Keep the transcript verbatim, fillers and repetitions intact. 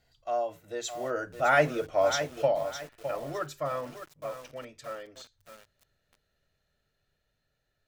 of this word by the Apostle Paul. Now, the word's found about twenty times